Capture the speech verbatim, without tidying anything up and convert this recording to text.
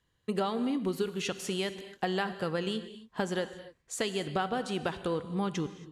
گاؤں میں بزرگ شخصیت اللہ کا ولی حضرت سید بابا جی بختور موجود۔